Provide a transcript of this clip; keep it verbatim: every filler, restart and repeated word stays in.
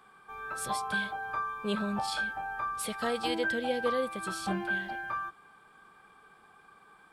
そして日本中、世界中で取り上げられた地震である。